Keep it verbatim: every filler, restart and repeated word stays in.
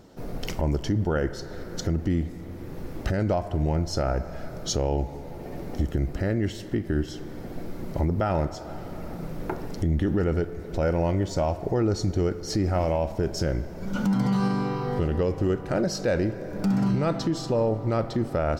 on the two brakes, it's going to be panned off to one side. So you can pan your speakers on the balance. You can get rid of it, play it along yourself, or listen to it, see how it all fits in. I'm going to go through it kind of steady, not too slow, not too fast.